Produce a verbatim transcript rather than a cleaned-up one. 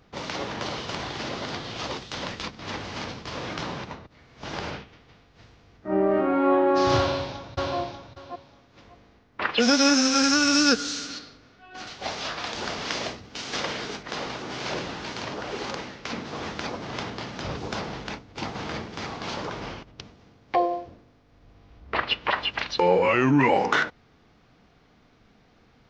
I rock.